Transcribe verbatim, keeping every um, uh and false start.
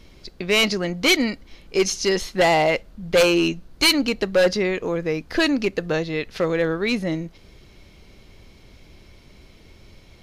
Evangeline didn't. It's just that they didn't get the budget, or they couldn't get the budget for whatever reason.